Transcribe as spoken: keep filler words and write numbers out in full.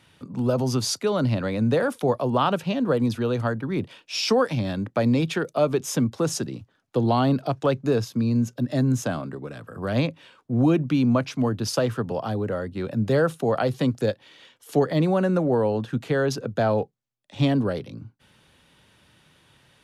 levels of skill in handwriting. And therefore, a lot of handwriting is really hard to read. Shorthand, by nature of its simplicity, the line up like this means an N sound or whatever, right, would be much more decipherable, I would argue. And therefore, I think that for anyone in the world who cares about handwriting,